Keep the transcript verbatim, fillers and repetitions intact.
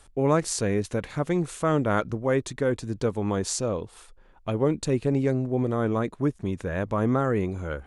All I say is that having found out the way to go to the devil myself, I won't take any young woman I like with me there by marrying her.